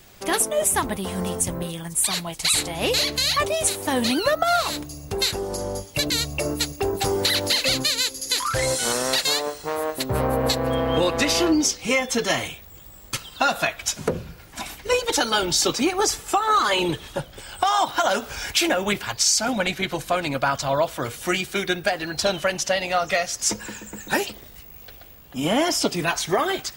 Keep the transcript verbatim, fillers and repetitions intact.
does know somebody who needs a meal and somewhere to stay, and he's phoning them up. Auditions here today. Perfect. Leave it alone, Sooty. It was fine. Oh, hello. Do you know, we've had so many people phoning about our offer of free food and bed in return for entertaining our guests. Hey? Yes, Sooty, that's right.